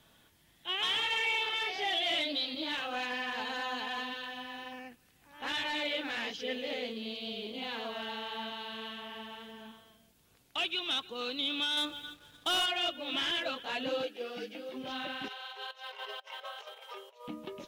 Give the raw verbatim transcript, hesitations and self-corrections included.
Aymasheleni nyawa Aymasheleni nyawa Ojúmọ́ kò ní mọ́ orogun máa rò ká lójoojúmọ́.